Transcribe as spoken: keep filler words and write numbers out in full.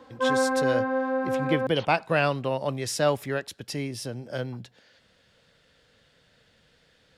Just uh, if you can give a bit of background on, on yourself, your expertise, and and